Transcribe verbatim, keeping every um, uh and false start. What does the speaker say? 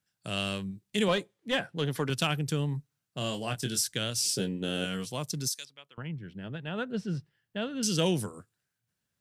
um, anyway, yeah, looking forward to talking to him. Uh, a lot to discuss, and uh, there's lots to discuss about the Rangers now that now that this is now that this is over.